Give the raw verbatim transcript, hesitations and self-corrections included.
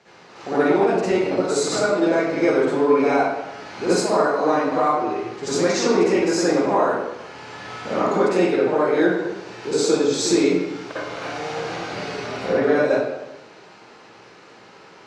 We're going to go and take and put this assembly back together to where we got this part aligned properly. Just make sure when you take this thing apart, and I'll quick take it apart here, just so that you see. I grab that